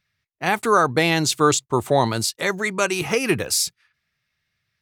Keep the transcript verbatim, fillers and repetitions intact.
After our band's first performance, everybody hated us.